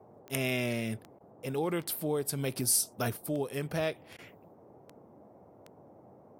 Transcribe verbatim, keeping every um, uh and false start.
And in order for it to make its like full impact,